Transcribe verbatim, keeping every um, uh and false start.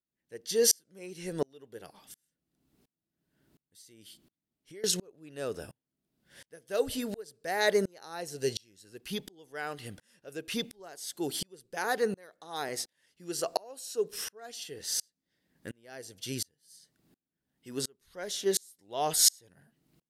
that just made him a little bit off. You see, here's what we know, though. That though he was bad in the eyes of the Jews, of the people around him, of the people at school, he was bad in their eyes, he was also precious in the eyes of Jesus. He was a precious lost sinner.